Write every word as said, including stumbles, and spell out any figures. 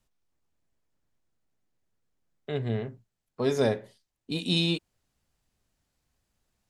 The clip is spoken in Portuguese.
Uhum. Pois é. E,